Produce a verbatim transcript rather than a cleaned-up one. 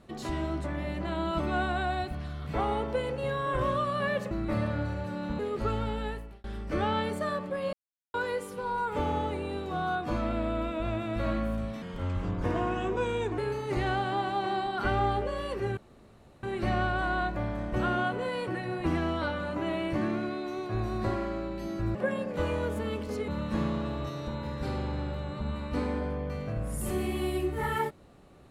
Children of earth, open your heart, new birth. Rise up, rejoice, for all you are worth. Alleluia, alleluia, alleluia, alleluia. Bring music to sing that